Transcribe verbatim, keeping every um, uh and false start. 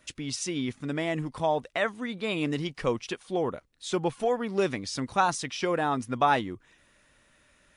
B C from the man who called every game that he coached at Florida. So before reliving some classic showdowns in the Bayou,